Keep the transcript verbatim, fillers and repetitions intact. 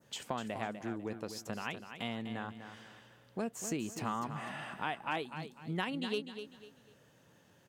It's fun to have Drew with us tonight. And uh, let's see, Tom. I, I ninety-eight